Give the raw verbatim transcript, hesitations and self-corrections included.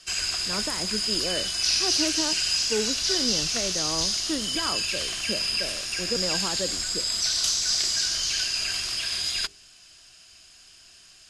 然后再来是第二，他的推车不是免费的哦，是要给钱的，我就没有花这笔钱。